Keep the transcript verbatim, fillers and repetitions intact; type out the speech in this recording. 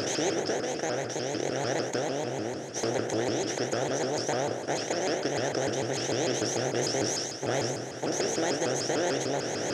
mais, não sei se mais deve ser,